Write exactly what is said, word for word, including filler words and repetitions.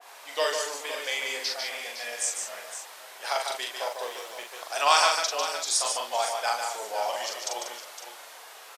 You go through a bit of media training and then it's, you know, you have to be proper a little bit. And I haven't talked to someone like that for a while. I'm usually talking